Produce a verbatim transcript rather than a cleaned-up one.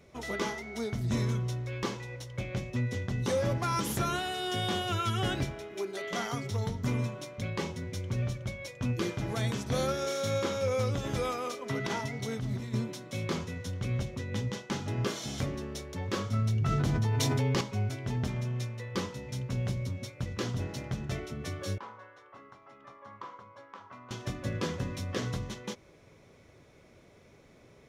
when I'm with you. You're my sun when the clouds roll through. It rains love when I'm with you.